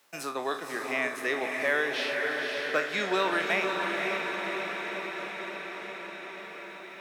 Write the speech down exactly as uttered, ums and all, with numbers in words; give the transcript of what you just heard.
of the work of your hands, they will perish, but you will remain.